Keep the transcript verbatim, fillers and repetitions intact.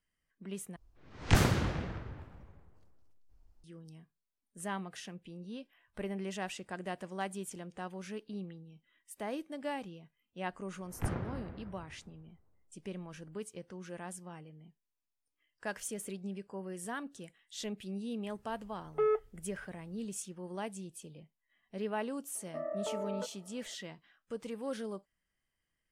Близ июня. Замок Шампиньи, принадлежавший когда-то владетелям того же имени, стоит на горе и окружен стеною и башнями. Теперь, может быть, это уже развалины. Как все средневековые замки, Шампиньи имел подвалы, где хоронились его владетели. Революция, ничего не щадившая, потревожила